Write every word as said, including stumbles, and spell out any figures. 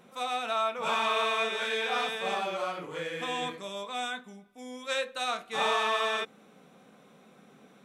Falaloué, Falaloué, encore un coup pour étarquer.